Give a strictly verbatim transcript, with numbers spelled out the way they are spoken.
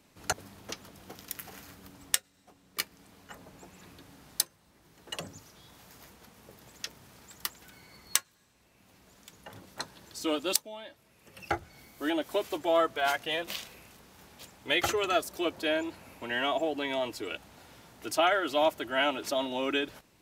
So at this point, we're going to clip the bar back in. Make sure that's clipped in when you're not holding on to it. The tire is off the ground, it's unloaded.